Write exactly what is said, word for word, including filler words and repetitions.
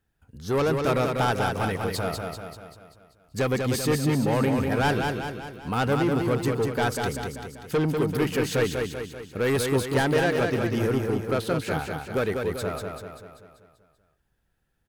ज्वलन्त र ताजा भनेको छ। जबकि सिडनी मर्निङ हेराल्ड माधवी मुखर्जीको कास्टिङ, फिल्मको दृश्य शैली र यसको क्यामेरा गतिविधिहरूको प्रशंसा गरेको छ।